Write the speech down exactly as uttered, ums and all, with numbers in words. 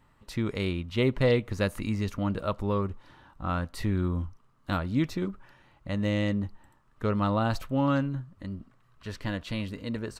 to a JPEG because that's the easiest one to upload uh, to uh, YouTube, and then go to my last one and just kind of change the end of it so